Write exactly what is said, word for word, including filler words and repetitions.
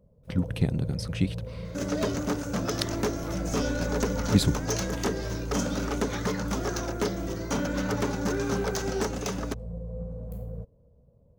Blutkern der ganzen Geschichte. Wieso?